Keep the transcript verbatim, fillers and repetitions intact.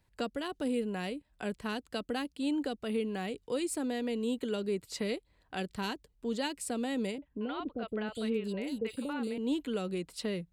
कपड़ा पहिरनाय अर्थात कपड़ा कीन कऽ पहिरनाय ओहि समयमे नीक लगैत छै अर्थात पूजाक समयमे नव कपड़ा पहिरने देखबामे नीक लगैत छै।